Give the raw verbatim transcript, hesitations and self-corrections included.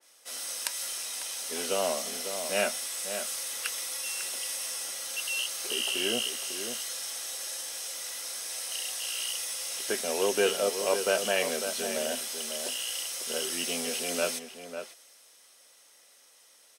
It is on. It is on. Now, now. K two. K two. Picking a little bit up, up that magnet that's in there. That reading, you're seeing that, you're seeing that.